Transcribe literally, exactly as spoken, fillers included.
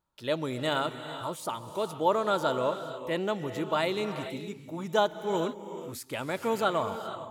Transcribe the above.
फाटल्या म्हयन्याक हांव सामकोच बरो ना जालों तेन्ना म्हजे बायलेन घेतिल्ली कुयदाद पळोवन हुस्क्यामेकळों जालों हांव.